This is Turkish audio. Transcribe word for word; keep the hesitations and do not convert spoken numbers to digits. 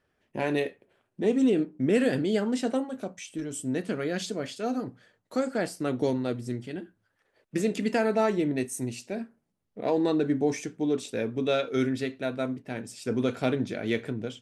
Yani ne bileyim Meruem'i yanlış adamla kapıştırıyorsun. Netero yaşlı başlı adam. Koy karşısına Gon'la bizimkini. Bizimki bir tane daha yemin etsin işte. Ondan da bir boşluk bulur işte. Bu da örümceklerden bir tanesi. İşte bu da karınca yakındır.